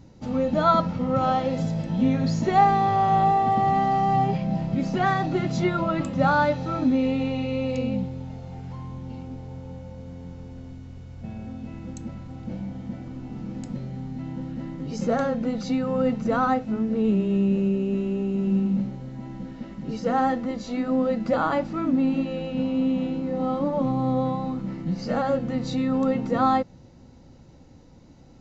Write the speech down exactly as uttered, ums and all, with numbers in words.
With a price, you say, you said that you would die for me. You said that you would die for me. You said that you would die for me. Oh, you said that you would die.